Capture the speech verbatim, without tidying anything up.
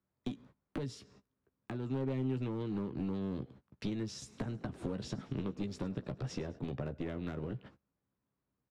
Y pues a los nueve años no, no, no tienes tanta fuerza, no tienes tanta capacidad como para tirar un árbol.